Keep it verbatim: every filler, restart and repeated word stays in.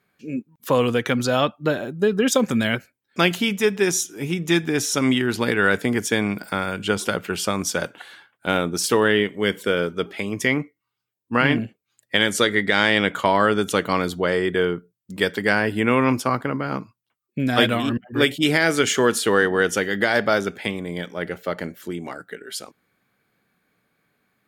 photo that comes out. There's something there. Like he did this, he did this some years later. I think it's in uh, Just After Sunset, uh, the story with the the painting, right? Mm. And it's like a guy in a car that's like on his way to get the guy. You know what I'm talking about? No, like I don't he, remember. Like he has a short story where it's like a guy buys a painting at like a fucking flea market or something.